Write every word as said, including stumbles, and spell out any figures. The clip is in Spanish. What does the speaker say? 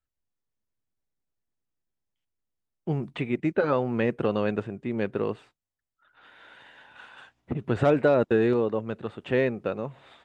Un chiquitita, un metro, noventa centímetros. Y pues alta, te digo, dos metros ochenta, ¿no?